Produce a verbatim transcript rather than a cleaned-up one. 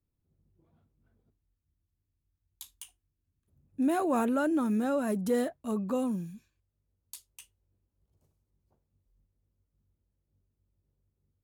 Mẹ́wàá lọ́nà mẹ́wàá jẹ́ ọgọ́rùn-ún.